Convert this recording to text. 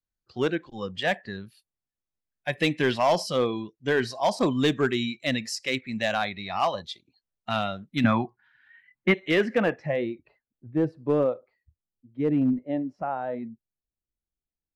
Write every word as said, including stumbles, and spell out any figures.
political objective, I think there's also there's also liberty in escaping that ideology. Uh, you know, it is going to take this book getting inside